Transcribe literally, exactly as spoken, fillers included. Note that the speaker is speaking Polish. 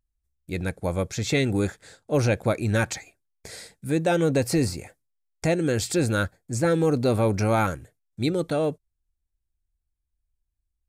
Jednak ława przysięgłych orzekła inaczej. Wydano decyzję. Ten mężczyzna zamordował Joanne. Mimo to